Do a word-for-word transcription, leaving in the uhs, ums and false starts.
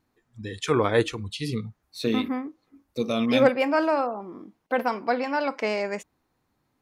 De hecho, lo ha hecho muchísimo. Sí, uh-huh. Totalmente. Y volviendo a lo... Perdón, volviendo a lo que decía